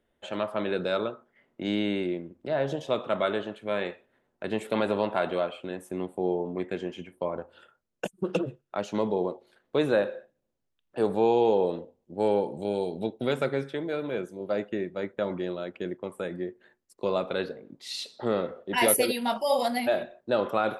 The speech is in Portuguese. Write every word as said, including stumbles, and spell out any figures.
chamar a família dela e, e aí a gente lá do trabalho, a gente vai. A gente fica mais à vontade, eu acho, né? Se não for muita gente de fora. Acho uma boa. Pois é, eu vou, vou, vou, vou conversar com esse tio meu mesmo. Vai que, vai que tem alguém lá que ele consegue descolar pra gente. E Ah, pior que seria uma boa, né? é, não, claro